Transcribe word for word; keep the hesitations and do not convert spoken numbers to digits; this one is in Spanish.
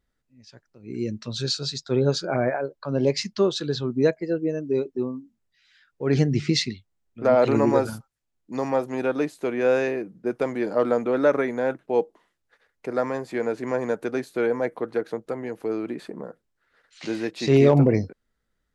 Exacto. Y entonces esas historias, a- a- con el éxito se les olvida que ellas vienen de, de un origen difícil. Lo mismo que Claro, Lady nomás, Gaga. nomás mira la historia de, de también, hablando de la reina del pop, que la mencionas, imagínate la historia de Michael Jackson también fue durísima, desde Sí, chiquito. hombre.